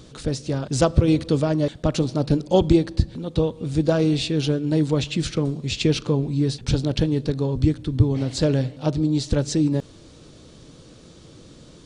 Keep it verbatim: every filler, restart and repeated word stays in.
Kwestia zaprojektowania, patrząc na ten obiekt, no to wydaje się, że najwłaściwszą ścieżką jest przeznaczenie tego obiektu było na cele administracyjne.